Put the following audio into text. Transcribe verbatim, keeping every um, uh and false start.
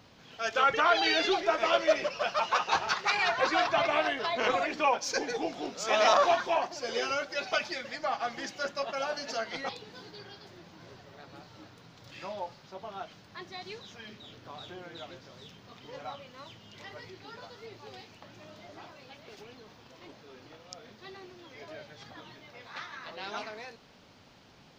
Tatami, es un tatami. Es un tatami. Hemos visto. Se le ha Se le ha los tíos aquí encima. Han visto esto peladito aquí. No, s'ha apagat. En sèrio? Sí. No, té una mica més. No, no, no. Anava també.